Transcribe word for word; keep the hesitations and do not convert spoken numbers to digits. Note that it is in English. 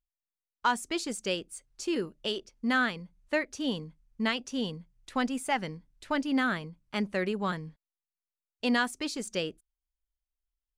Auspicious dates two, eight, nine, thirteen, nineteen, twenty-seven, twenty-nine, and thirty-one. Inauspicious dates